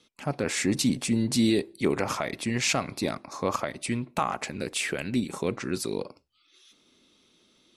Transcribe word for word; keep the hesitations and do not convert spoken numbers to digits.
他的实际军阶有着海军上将和海军大臣的权力和职责。